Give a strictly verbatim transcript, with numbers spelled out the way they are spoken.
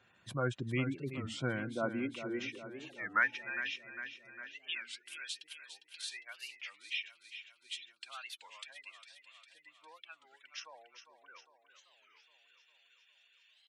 is most immediately concerned are the intuition, the imagination, is first difficult to see how the intuition, which is entirely spontaneous, can be brought under the control of the will.